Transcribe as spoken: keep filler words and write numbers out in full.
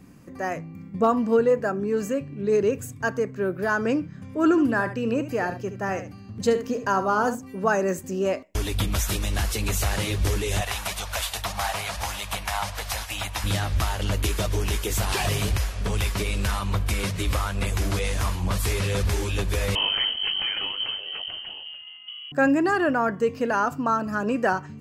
Bomb ਭੋਲੇ ਦਾ music, ਲਿਰਿक्स ਅਤੇ programming Illuminati ਨੇ ਤਿਆਰ ਕੀਤਾ ਹੈ, जबकि आवाज वायरस दी है। भोले की मस्ती में नाचेंगे सारे, भोले हरेंगे जो कष्ट तुम्हारे, भोले के नाम पे चलती है दुनिया, पार लगेगा भोले के सहारे। भोले के नाम के दीवाने हुए हम, फिर भूल गए। कंगना रनौत के खिलाफ मानहानि दा